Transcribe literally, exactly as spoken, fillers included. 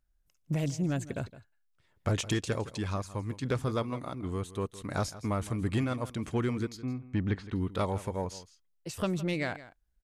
Da hätte ich niemals gedacht. Bald steht ja auch die H S V-Mitgliederversammlung an. Du wirst dort zum ersten Mal von Beginn an auf dem Podium sitzen. Wie blickst du darauf voraus? Ich freue mich mega.